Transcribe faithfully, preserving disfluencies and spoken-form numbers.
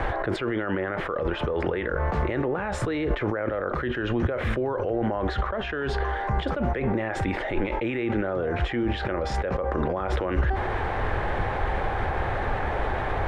conserving our mana for other spells later. And lastly, to round out our creatures, we've got four Ulamog's Crushers, just a big nasty thing, eight eight another two, just kind of a step up from the last one.